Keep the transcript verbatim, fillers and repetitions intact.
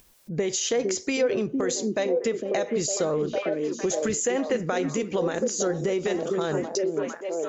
The Shakespeare in Perspective episode was presented by diplomat Sir David Hunt.